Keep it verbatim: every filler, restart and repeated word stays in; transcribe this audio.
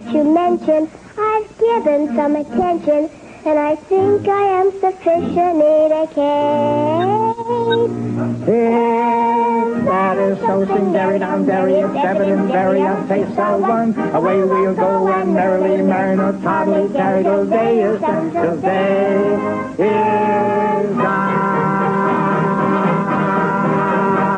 To mention, I've given some attention, and I think I am sufficient educated. If that is so, sing very down, very, it's evident, very, I'll say so one. Away we'll go and merrily marry, no toddly carry, till day is done, till day is done.